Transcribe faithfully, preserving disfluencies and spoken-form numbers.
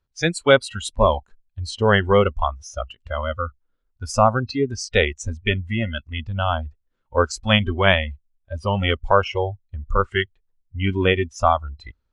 Since Webster spoke, and Story wrote upon the subject, however, the sovereignty of the states has been vehemently denied, or explained away, as only a partial, imperfect, mutilated sovereignty.